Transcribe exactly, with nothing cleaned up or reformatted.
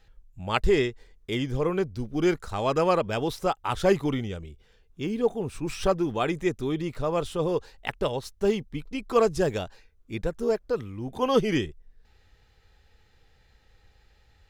মাঠে এই ধরনের দুপুরের খাওয়াদাওয়ার ব্যবস্থা আশাই করিনি আমি। এইরকম সুস্বাদু বাড়িতে তৈরি খাবার সহ একটা অস্থায়ী পিকনিক করার জায়গা, এটা তো একটা লুকোনো হীরে!